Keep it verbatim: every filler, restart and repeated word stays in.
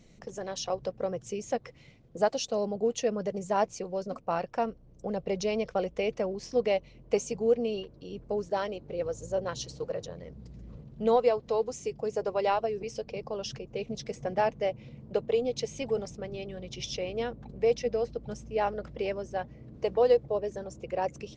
za naš autopromet Sisak zato što omogućuje modernizaciju voznog parka, unapređenje kvalitete usluge te sigurniji i pouzdaniji prijevoz za naše sugrađane. Novi autobusi koji zadovoljavaju visoke ekološke i tehničke standarde doprinijet će sigurno smanjenju onečišćenja, većoj dostupnosti javnog prijevoza te boljoj povezanosti gradskih